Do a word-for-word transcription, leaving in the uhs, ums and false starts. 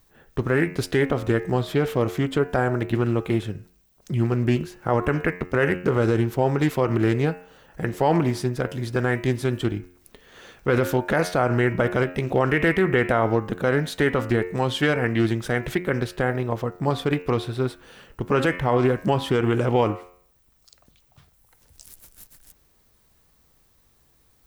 to predict the state of the atmosphere for a future time and a given location. Human beings have attempted to predict the weather informally for millennia and formally since at least the nineteenth century. Weather forecasts are made by collecting quantitative data about the current state of the atmosphere and using scientific understanding of atmospheric processes to project how the atmosphere will evolve.